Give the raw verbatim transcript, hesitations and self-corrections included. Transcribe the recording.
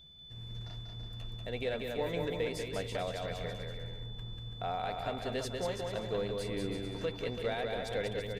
And again, I'm forming the base of my chalice right here. Uh, I come to this point, I'm going to click and drag, I'm starting to